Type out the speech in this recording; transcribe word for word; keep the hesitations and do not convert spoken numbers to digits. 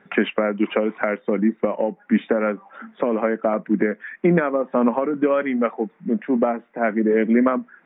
کشور دچار ترسالیف و آب بیشتر از سالهای قبل بوده. این نوسان‌ها رو داریم و خب تو بحث تغییر اقلیم هم